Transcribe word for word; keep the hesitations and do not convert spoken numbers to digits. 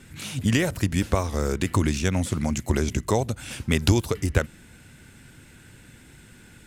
Il est attribué par euh, des collégiens, non seulement du collège de Cordes, mais d'autres établissements.